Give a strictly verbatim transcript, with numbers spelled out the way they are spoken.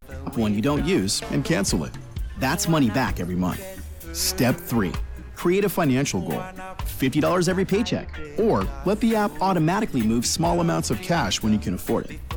one you don't use and cancel it. That's money back every month. Step three. Create a financial goal. fifty dollars every paycheck. Or let the app automatically move small amounts of cash when you can afford it.